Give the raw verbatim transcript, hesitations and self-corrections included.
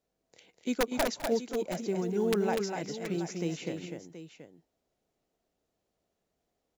It got quite spooky as there were no lights at the train station.